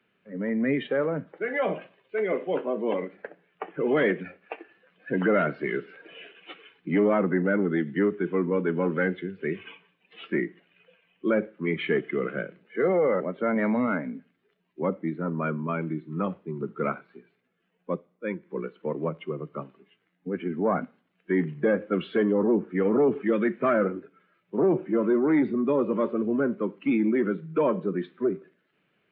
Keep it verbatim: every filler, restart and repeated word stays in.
You mean me, sailor? Senor, senor, por favor. Wait. Gracias. You are the man with the beautiful body Volventure, see? See. Let me shake your hand. Sure. What's on your mind? What is on my mind is nothing but gracias, but thankfulness for what you have accomplished. Which is what? The death of Senor Rufio. Rufio the tyrant. Rufio the reason those of us in Jumento Key live as dogs of the street.